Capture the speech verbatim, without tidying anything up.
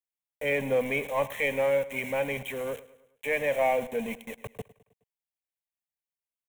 est nommé entraîneur et manager général de l'équipe.